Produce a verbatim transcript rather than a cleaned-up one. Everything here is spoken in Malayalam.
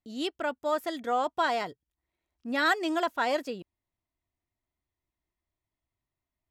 ഈ പ്രൊപോസൽ ഡ്രോപ്പ് ആയാൽ ഞാൻ നിങ്ങളെ ഫയർ ചെയ്യും.